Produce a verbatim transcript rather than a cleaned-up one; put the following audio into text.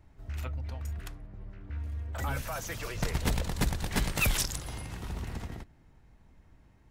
Pas content. Alpha sécurisé.